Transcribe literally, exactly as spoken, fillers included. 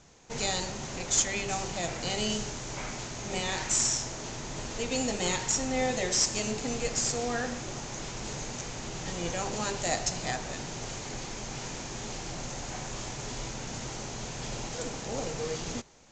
Again, make sure you don't have any mats. Leaving the mats in there, their skin can get sore, and you don't want that to happen. Oh boy, boy.